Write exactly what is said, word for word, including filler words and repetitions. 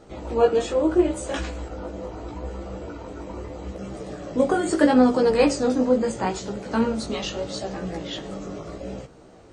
Вот наша луковица. Луковицу, когда молоко нагреется, нужно будет достать, чтобы потом смешивать все там дальше.